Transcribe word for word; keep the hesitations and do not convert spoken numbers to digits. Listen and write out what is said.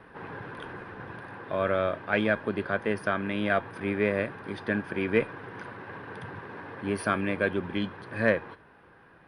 और आइए आपको दिखाते हैं, सामने ही आप फ्रीवे है, ईस्टर्न फ्रीवे। ये सामने का जो ब्रिज है